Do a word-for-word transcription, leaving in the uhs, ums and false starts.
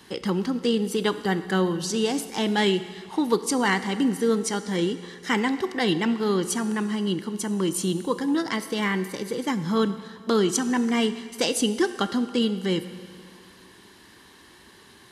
Hệ thống thông tin di động toàn cầu G S M A khu vực châu Á-Thái Bình Dương cho thấy khả năng thúc đẩy năm G trong năm hai nghìn không trăm mười chín của các nước a sê an sẽ dễ dàng hơn bởi trong năm nay sẽ chính thức có thông tin về